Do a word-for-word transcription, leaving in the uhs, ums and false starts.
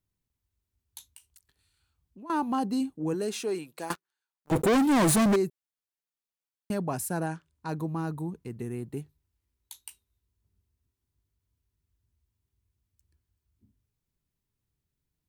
Nwa amadi Wole Soyinka bụkwa onye ọzọ na-eti ihe gbasara agụmagụ ederede.